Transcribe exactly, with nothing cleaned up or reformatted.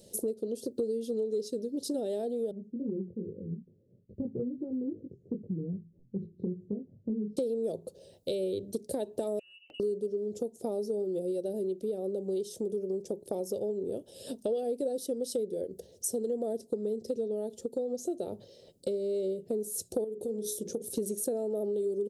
Aslında konuştuk, delusional yaşadığım için hayal dünyasında yaşıyorum. Kitap o yüzden beni çok sıkmıyor açıkçası. Şeyim yok. E, dikkat dağınıklığı durumum çok fazla olmuyor ya da hani bir anda mayışma durumum çok fazla olmuyor. Ama arkadaşlarıma şey diyorum. Sanırım artık o mental olarak çok olmasa da e, hani spor konusu çok fiziksel anlamda yorulup